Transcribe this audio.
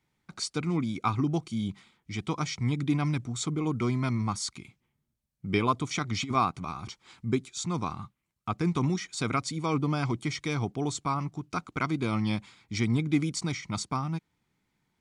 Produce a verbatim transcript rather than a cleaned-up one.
Tak strnulý a hluboký, že to až někdy na mne působilo dojmem masky. Byla to však živá tvář, byť snová, a tento muž se vracíval do mého těžkého polospánku tak pravidelně, že někdy víc než na spánek